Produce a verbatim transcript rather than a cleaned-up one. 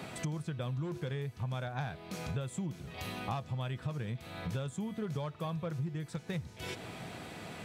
Store से download करें हमारा ऐप द सूत्र। आप हमारी खबरें द सूत्र डॉट कॉम पर भी देख सकते हैं।